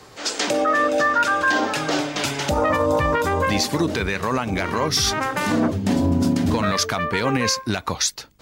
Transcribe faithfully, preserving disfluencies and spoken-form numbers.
Disfrute de Roland Garros con los campeones Lacoste.